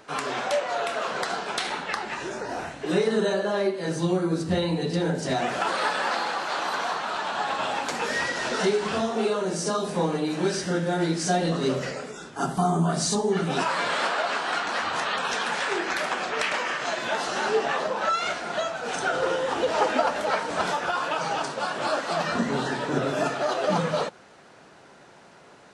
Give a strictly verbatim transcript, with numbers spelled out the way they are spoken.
Later that night, as Lori was paying the dinner tab, he called me on his cell phone and he whispered very excitedly, "I found my soulmate."